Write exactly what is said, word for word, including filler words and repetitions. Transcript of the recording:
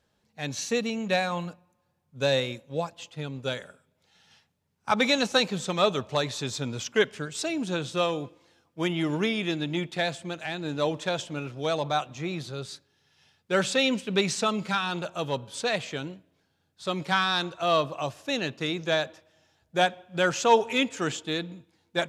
And sitting down, they watched him there. I begin to think of some other places in the Scripture. It seems as though when you read in the New Testament and in the Old Testament as well about Jesus, there seems to be some kind of obsession, some kind of affinity that, that they're so interested that